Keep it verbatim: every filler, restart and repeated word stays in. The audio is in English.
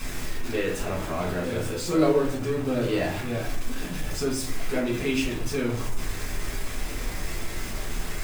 made a ton of progress yeah, with this. Still got work to do, but yeah. yeah. So it's got to be patient too.